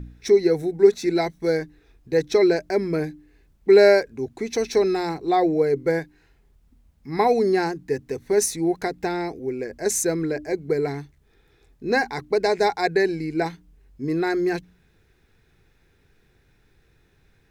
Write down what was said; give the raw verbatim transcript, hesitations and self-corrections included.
tso yevublotsi la ƒe ɖe tsɔ le eme kple ɖokuitsɔtsɔ na la wɔe be mawunya de teƒe siwo katã wòle esem le egbe la. Ne akpedada aɖe li la, mina mia